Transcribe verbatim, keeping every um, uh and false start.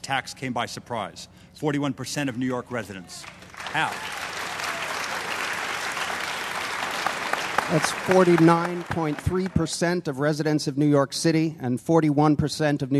tax came by surprise. forty-one percent of New York residents. How? That's forty-nine point three percent of residents of New York City and forty-one percent of New